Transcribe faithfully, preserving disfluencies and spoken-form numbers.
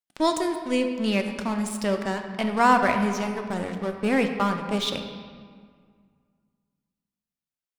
Fulton lived near the Conestoga, and Robert and his younger brothers were very fond of fishing.